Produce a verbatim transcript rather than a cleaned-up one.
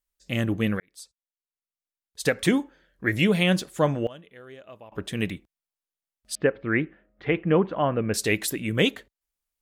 and win rates. Step two, review hands from one area of opportunity. Step three, take notes on the mistakes that you make.